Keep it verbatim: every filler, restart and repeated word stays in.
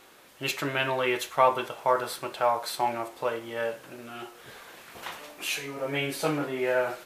Instrumentally, it's probably the hardest Metallica song I've played yet, and uh, I'll show you what I mean. Some of the uh,